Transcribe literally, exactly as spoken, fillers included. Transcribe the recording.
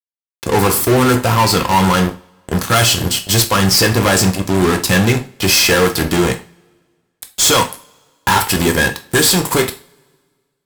to over four hundred thousand online impressions just by incentivizing people who are attending to share what they're doing. So, after the event, here's some quick